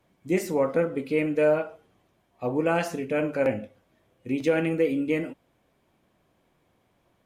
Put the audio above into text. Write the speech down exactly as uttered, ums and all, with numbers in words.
This water became the Agulhas Return Current, rejoining the Indian